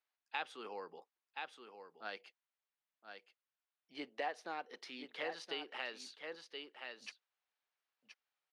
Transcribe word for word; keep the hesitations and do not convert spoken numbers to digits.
Absolutely horrible. Absolutely horrible. Like, like, yeah, that's not a team. Kansas State has Kansas State has